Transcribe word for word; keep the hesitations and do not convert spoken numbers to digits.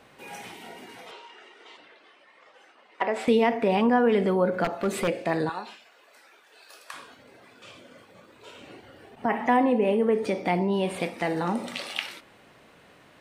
கடைசியாக தேங்காய் விழுது ஒரு கப்பு சேர்த்துடலாம். பட்டாணி வேக வச்ச தண்ணியை சேர்த்துடலாம்.